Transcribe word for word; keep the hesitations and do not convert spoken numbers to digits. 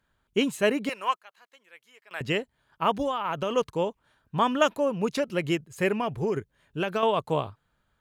ᱤᱧ ᱥᱟᱹᱨᱤᱜᱮ ᱱᱚᱣᱟ ᱠᱟᱛᱷᱟᱛᱮᱧ ᱨᱟᱹᱜᱤ ᱟᱠᱟᱱᱟ ᱡᱮ ᱟᱵᱚᱣᱟᱜ ᱟᱫᱟᱞᱚᱛ ᱠᱚ ᱢᱟᱢᱞᱟ ᱠᱚ ᱢᱩᱪᱟᱹᱫ ᱞᱟᱹᱜᱤᱫ ᱥᱮᱨᱢᱟ ᱵᱷᱩᱨ ᱞᱟᱜᱟᱣ ᱟᱠᱚᱣᱟ ᱾